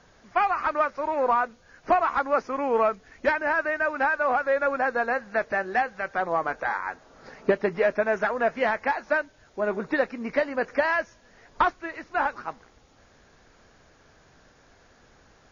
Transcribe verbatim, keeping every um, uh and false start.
فرحا وسرورا فرحا وسرورا، يعني هذا يناول هذا وهذا يناول هذا، لذة لذة ومتاعا. يتنازعون فيها كأسا، وانا قلت لك ان كلمة كاس اصل اسمها الخمر.